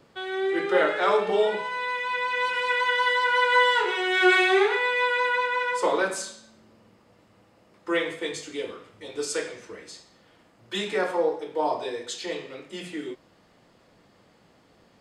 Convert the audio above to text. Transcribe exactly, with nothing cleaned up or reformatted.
Prepare elbow. So let's bring things together in the second phrase. Be careful about the exchange if you